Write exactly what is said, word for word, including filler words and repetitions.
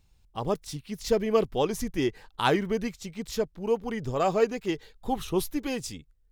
আমার চিকিৎসা বীমার পলিসিতে আয়ুর্বেদিক চিকিৎসা পুরোপুরি ধরা হয় দেখে খুব স্বস্তি পেয়েছি।